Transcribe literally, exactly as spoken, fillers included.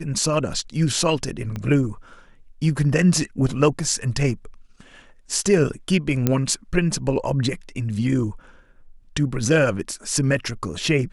in sawdust, you salt it in glue. You condense it with locus and tape, still keeping one's principal object in view, to preserve its symmetrical shape.